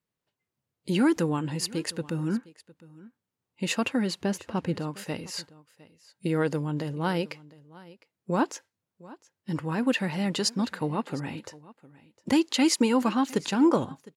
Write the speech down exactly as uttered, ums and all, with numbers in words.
You're the one who speaks baboon. He shot her his best puppy dog face. You're the one they like. What? And why would her hair just not cooperate? They chased me over half the jungle.